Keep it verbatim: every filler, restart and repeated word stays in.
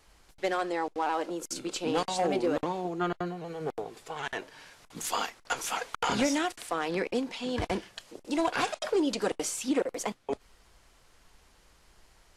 been on there a while. It needs to be changed. No, Let me do it. No, no, no, no, no, no, no. I'm fine. I'm fine. I'm fine. Honest. You're not fine. You're in pain. And you know what? I think we need to go to Cedars and...